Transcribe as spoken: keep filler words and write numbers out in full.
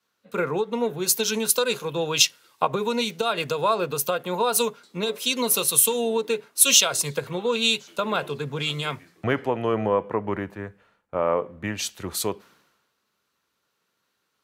природному виснаженню старих родовищ. Аби вони й далі давали достатньо газу, необхідно застосовувати сучасні технології та методи буріння. Ми плануємо пробурити більш трьохсот